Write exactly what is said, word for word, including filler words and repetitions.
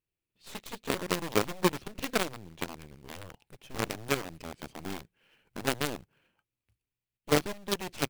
실질적으로 여성들이 선택을 하는 문제가 되는 거예요. 그렇죠. 남녀 관계에 있어서는. 왜냐면 여성들이 자기